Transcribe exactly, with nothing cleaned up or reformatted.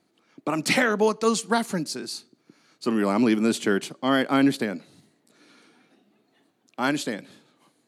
But I'm terrible at those references. Some of you are like, I'm leaving this church. All right, I understand. I understand.